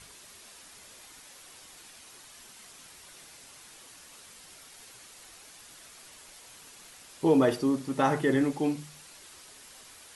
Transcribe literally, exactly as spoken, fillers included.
Pô, mas tu, tu tava querendo com...